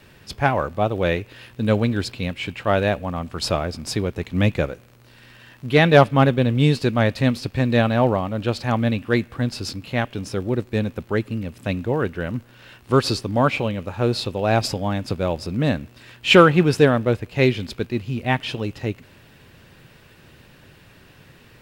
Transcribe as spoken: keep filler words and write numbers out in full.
It's power. By the way, the No Wingers camp should try that one on for size and see what they can make of it. Gandalf might have been amused at my attempts to pin down Elrond on just how many great princes and captains there would have been at the breaking of Thangorodrim versus the marshalling of the hosts of the last alliance of elves and men. Sure, he was there on both occasions, but did he actually take